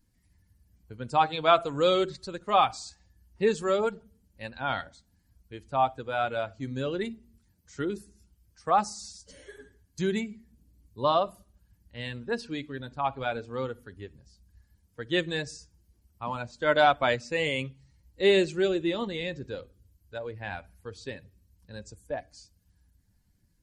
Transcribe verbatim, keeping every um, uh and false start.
We've been talking about the road to the cross, his road and ours. We've talked about uh, humility, truth, trust, duty, love, and this week we're going to talk about his road of forgiveness. Forgiveness, I want to start out by saying, is really the only antidote that we have for sin and its effects.